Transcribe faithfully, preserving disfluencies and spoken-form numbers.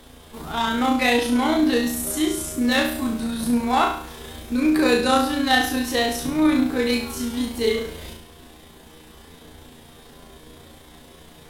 un engagement de six, neuf ou douze mois, donc euh, dans une association ou une collectivité.